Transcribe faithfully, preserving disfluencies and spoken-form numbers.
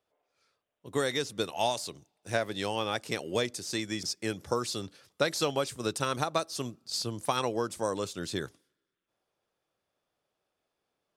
Well, Greg, it's been awesome having you on. I can't wait to see these in person. Thanks so much for the time. How about some some final words for our listeners here?